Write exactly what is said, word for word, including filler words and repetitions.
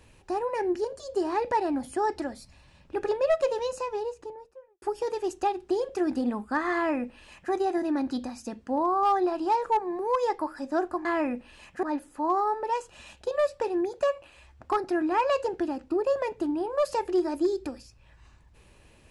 dar un ambiente ideal para nosotros. Lo primero que deben saber es que nuestro refugio debe estar dentro del hogar, rodeado de mantitas de polar y algo muy acogedor como alfombras que nos permitan controlar la temperatura y mantenernos abrigaditos.